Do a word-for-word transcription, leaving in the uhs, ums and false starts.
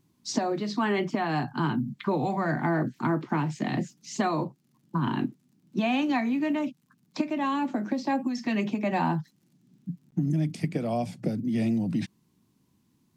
So just wanted to um, go over our, our process. So um, Yang, are you going to kick it off, or Christoph, who's going to kick it off? I'm going to kick it off, but Yang will be